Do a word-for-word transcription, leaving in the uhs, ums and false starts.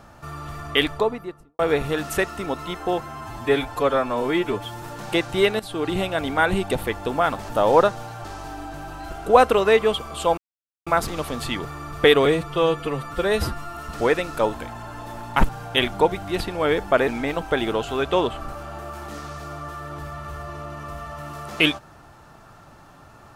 El COVID diecinueve es el séptimo tipo del coronavirus que tiene su origen en animales y que afecta a humanos. Hasta ahora, cuatro de ellos son más inofensivos, pero estos otros tres pueden causar. El COVID diecinueve parece el menos peligroso de todos. El